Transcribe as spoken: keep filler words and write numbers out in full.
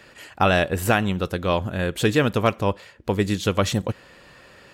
Ale zanim do tego przejdziemy, to warto powiedzieć, że właśnie